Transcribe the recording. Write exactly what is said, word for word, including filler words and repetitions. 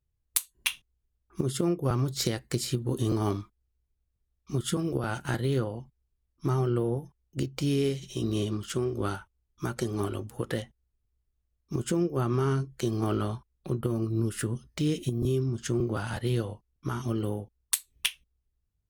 Mucungwa mucek kicibo i ngom, mucungwa aryo ma olu gitye i nge mucungwa ma kingolo bute. Mucungwa ma kingolo odong nucu tye i nyim mucungwa aryo ma olu.